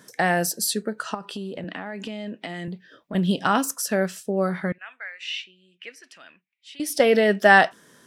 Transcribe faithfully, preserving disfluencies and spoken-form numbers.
as super cocky and arrogant, and when he asks her for her number, she gives it to him. She stated that